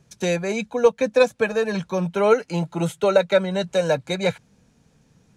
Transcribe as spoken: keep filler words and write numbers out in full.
Este vehículo que tras perder el control incrustó la camioneta en la que viajaba.